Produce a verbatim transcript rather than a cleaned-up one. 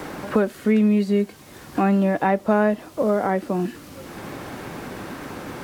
put free music on your iPod or iPhone.